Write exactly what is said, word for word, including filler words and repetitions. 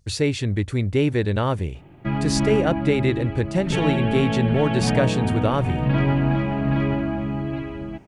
conversation between David and Avi. To stay updated and potentially engage in more discussions with Avi,